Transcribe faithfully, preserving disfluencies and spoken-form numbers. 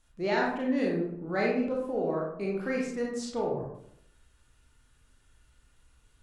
The afternoon, rainy before, increased in storm.